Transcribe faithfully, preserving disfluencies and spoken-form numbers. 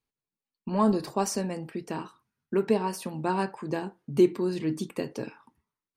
Moins de trois semaines plus tard, l'opération Barracuda dépose le dictateur.